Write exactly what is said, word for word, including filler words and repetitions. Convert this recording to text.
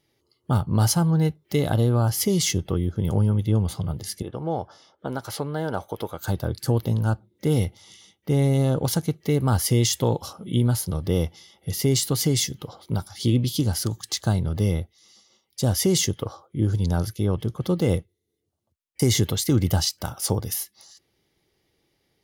まあ、正宗ってあれは聖書というふうに音読みで読むそうなんですけれども、まあ、なんかそんなようなことが書いてある経典があって、で、お酒ってまあ清酒と言いますので、清酒と清酒となんか響きがすごく近いので、じゃあ清酒というふうに名付けようということで、清酒として売り出したそうです。